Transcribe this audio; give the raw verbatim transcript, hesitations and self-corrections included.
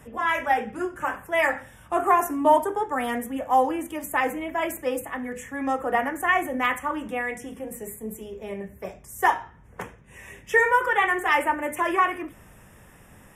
wide leg boot cut flare across multiple brands. We always give sizing advice based on your true Moco denim size, and that's how we guarantee consistency in fit. So true Moco denim size, I'm going to tell you how to compare